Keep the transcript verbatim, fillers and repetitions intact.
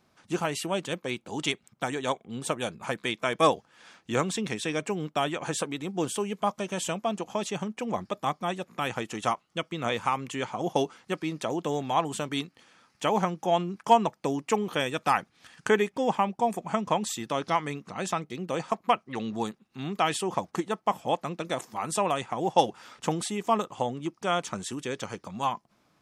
亦係示威者被堵截，大約有五十人係被逮捕。而響星期四嘅中午，大約係十二點半，數以百計嘅上班族開始響中環畢打街一帶係聚集，一邊係喊住口號，一邊走到馬路上邊，走向干干諾道中嘅一帶。佢哋高喊光復香港時代革命、解散警隊、刻不容緩、五大訴求缺一不可等等嘅反修例口號。從事法律行業嘅陳小姐就係咁話。